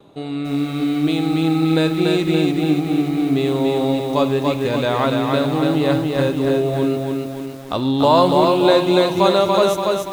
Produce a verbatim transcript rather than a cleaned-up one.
من نذير من قبلك لعلهم يهتدون. الله الذي خلق